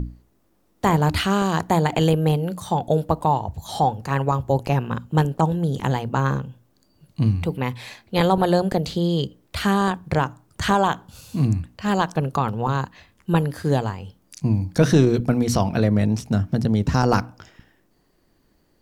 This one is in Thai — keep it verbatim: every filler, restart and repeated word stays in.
แต่ละท่าแต่ละ element ขององค์ประกอบของการวางโปรแกรมอ่ะมันต้องมีอะไรบ้างถูกไหมงั้นเรามาเริ่มกันที่ท่าหลักท่าหลักท่าหลักกันก่อนว่ามันคืออะไรก็คือมันมีสอง elements นะมันจะมีท่าหลัก